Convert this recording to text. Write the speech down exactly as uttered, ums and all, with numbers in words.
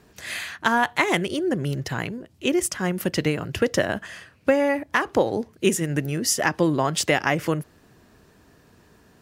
Uh, and in the meantime, it is time for Today on Twitter, where Apple is in the news. Apple launched their iPhone